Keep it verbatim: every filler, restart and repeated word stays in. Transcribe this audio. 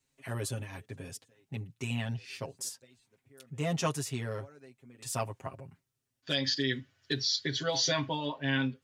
Arizona activist named Dan Schultz. Dan Schultz is here to solve a problem. Thanks, Steve. It's it's real simple, and